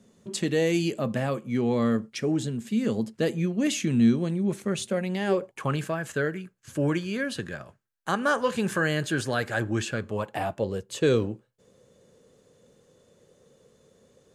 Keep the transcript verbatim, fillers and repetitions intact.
today about your chosen field that you wish you knew when you were first starting out twenty-five, thirty, forty years ago? I'm not looking for answers like, I wish I bought Apple at two.